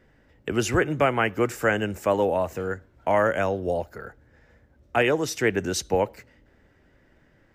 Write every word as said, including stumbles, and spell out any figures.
It was written by my good friend and fellow author, R L Walker. I illustrated this book